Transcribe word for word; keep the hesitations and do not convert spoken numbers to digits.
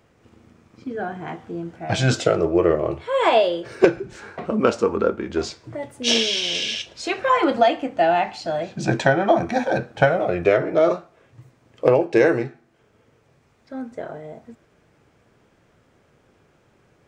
She's all happy and proud. I should just turn the water on. Hey! How messed up would that be? Just. That's mean. She probably would like it though, actually. She's like, turn it on. Go ahead. Turn it on. You dare me, Nyla? Oh, don't dare me. Don't do it.